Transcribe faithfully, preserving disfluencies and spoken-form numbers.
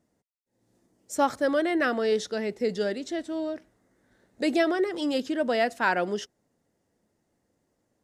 ساختمان نمایشگاه تجاری چطور؟ به گمانم این یکی رو باید فراموش کنم.